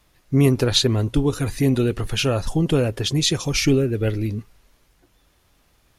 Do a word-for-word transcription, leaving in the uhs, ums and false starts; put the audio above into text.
Mientras se mantuvo ejerciendo de profesor adjunto en la Technische Hochschule de Berlín.